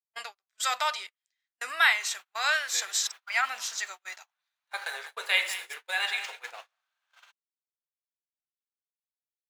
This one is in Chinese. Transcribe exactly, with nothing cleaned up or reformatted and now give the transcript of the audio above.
的，我不知道到底能买什么，什么是什么样的是这个味道。它可能是混在一起的，就是不单单是一种味道。